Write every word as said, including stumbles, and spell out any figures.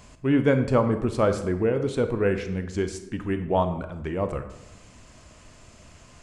Will you then tell me precisely where the separation exists between one and the other?